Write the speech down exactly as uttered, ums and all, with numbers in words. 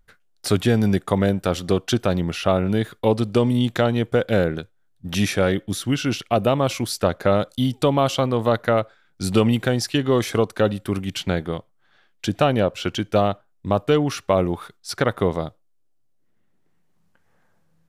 Codzienny komentarz do czytań mszalnych od dominikanie kropka pe el. Dzisiaj usłyszysz Adama Szustaka i Tomasza Nowaka z Dominikańskiego Ośrodka Liturgicznego. Czytania przeczyta Mateusz Paluch z Krakowa.